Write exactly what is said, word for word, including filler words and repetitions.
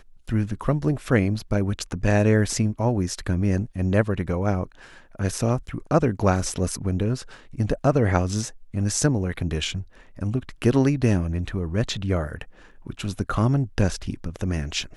Through the crumbling frames by which the bad air seemed always to come in and never to go out, I saw through other glassless windows into other houses in a similar condition, and looked giddily down into a wretched yard, which was the common dust-heap of the mansion.